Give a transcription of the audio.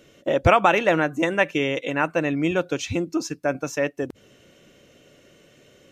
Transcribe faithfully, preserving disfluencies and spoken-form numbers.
Eh, però Barilla è un'azienda che è nata nel milleottocentosettantasette